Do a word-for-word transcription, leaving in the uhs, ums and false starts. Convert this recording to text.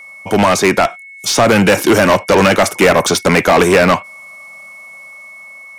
luopumaan siitä sudden death yhden ottelun ekasta kierroksesta, mikä oli hieno,